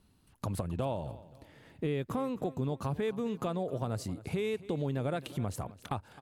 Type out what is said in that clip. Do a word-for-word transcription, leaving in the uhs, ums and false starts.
감사합니다。えー、韓国のカフェ文化のお話、へーと思いながら聞きました。あ、